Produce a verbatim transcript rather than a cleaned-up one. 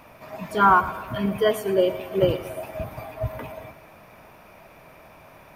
Dark and desolate place.